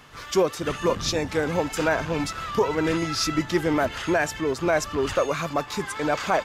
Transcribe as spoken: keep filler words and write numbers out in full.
Draw to the block, she ain't going home tonight, Holmes. Put her in the knees, she be giving man nice blows, nice blows. That will have my kids in a pipe.